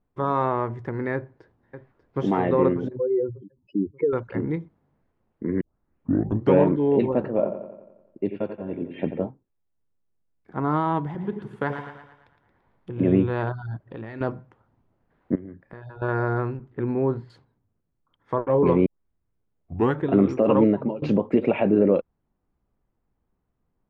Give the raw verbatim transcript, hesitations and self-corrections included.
مع فيتامينات، نشط الدورة ومعادن. الدموية أكيد. كده، أكيد. فاهمني؟ مم. انت طب إيه برضو. الفاكهة بقى؟ إيه الفاكهة اللي بتحبها؟ انا بحب التفاح، ال- جميل. العنب، مم. آم، الموز، جميل. فراولة. بالك أنا مستغرب الفراولة. منك ما قلتش بطيخ لحد دلوقتي.